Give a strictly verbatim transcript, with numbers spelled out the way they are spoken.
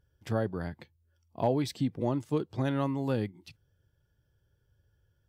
Drybrack. Always keep one foot planted on the leg